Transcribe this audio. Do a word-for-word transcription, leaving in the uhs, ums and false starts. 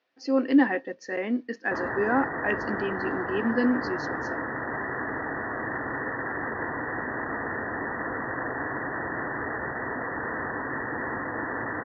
Die Konzentration innerhalb der Zellen ist also höher als in dem sie umgebenden Süßwasser.